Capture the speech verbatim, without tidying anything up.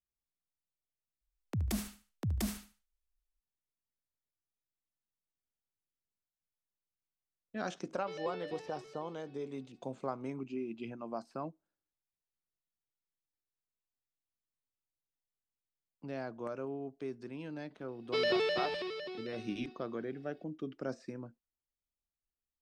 Eu acho que travou a negociação, né, dele de- com o Flamengo de, de renovação. É, agora o Pedrinho, né, que é o dono da S A F, ele é rico, agora ele vai com tudo pra cima.